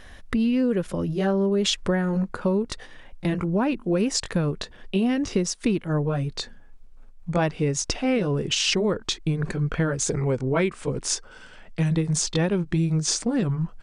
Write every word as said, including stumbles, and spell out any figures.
beautiful yellowish-brown coat and white waistcoat, and his feet are white. But his tail is short in comparison with Whitefoot's, and instead of being slim,